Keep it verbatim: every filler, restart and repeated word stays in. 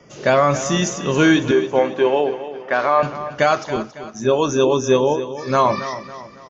quarante-six rue de Pontereau, quarante-quatre, zéro zéro zéro, Nantes.